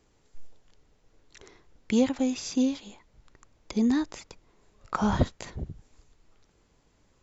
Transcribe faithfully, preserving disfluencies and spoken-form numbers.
первая серия тринадцать карт